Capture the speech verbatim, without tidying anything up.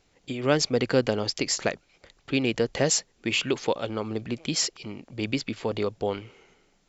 it runs medical diagnostics like prenatal tests which look for abnormalities in babies before they are born